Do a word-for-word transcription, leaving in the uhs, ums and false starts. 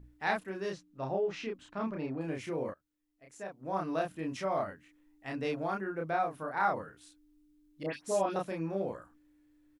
After this, the whole ship's company went ashore, except one left in charge, and they wandered about for hours, yet saw nothing more.